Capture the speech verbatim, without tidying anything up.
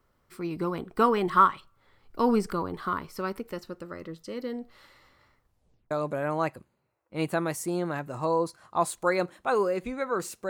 before you go in. Go in high. Always go in high. So I think that's what the writers did. And oh, but I don't like them. Anytime I see them, I have the hose. I'll spray them. By the way, if you've ever sprayed